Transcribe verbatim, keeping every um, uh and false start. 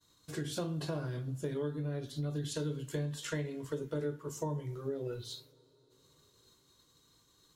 After some time, they organized another set of advanced training for the better performing guerrillas.